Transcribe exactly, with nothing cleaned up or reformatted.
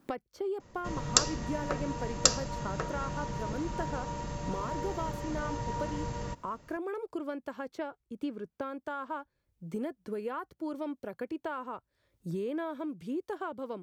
पच्चयप्पा महाविद्यालयं परितः छात्राः भ्रमन्तः मार्गवासिनाम् उपरि आक्रमणं कुर्वन्तः च इति वृत्तान्ताः दिनद्वयात् पूर्वं प्रकटिताः, येन अहं भीतः अभवम्।